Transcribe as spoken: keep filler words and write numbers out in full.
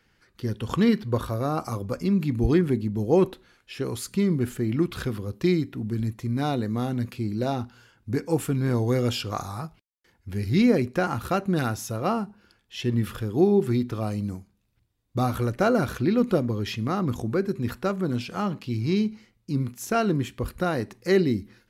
כי התוכנית בחרה ארבעים גיבורים וגיבורות שעוסקים בפעילות חברתית ובנתינה למען הקהילה באופן מעורר השראה, והיא הייתה אחת מהעשרה שנבחרו והתראינו. בהחלטה להכליל אותה ברשימה המכובדת נכתב בין השאר כי היא אימצה למשפחתה את אלי,